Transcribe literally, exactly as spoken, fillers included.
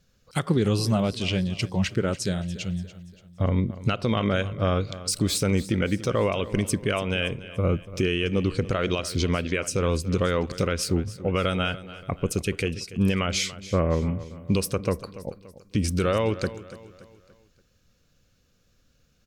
Ako vy rozoznávate, že je niečo konšpirácia a niečo nie? Um, na to máme uh, skúsený tým editorov, ale principiálne uh, tie jednoduché pravidlá sú, že mať viacero zdrojov, ktoré sú overené a v podstate keď nemáš um, dostatok tých zdrojov, tak